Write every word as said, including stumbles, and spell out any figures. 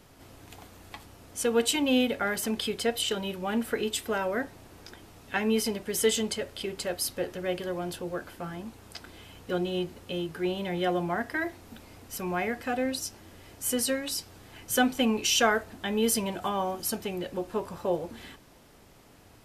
So what you need are some Q-tips. You'll need one for each flower. I'm using the precision tip Q-tips, but the regular ones will work fine. You'll need a green or yellow marker, some wire cutters, scissors, something sharp. I'm using an awl, something that will poke a hole.